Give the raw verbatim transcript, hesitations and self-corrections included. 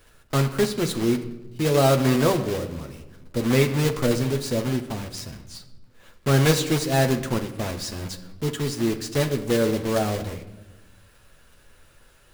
On Christmas week, he allowed me no board money, but made me a present of seventy-five cents. My mistress added twenty-five cents, which was the extent of their liberality.